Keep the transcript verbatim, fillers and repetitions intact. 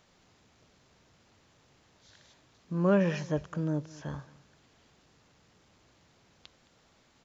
можешь заткнуться